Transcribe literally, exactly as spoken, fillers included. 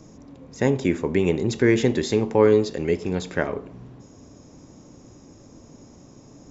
Thank you for being an inspiration to Singaporeans and making us proud.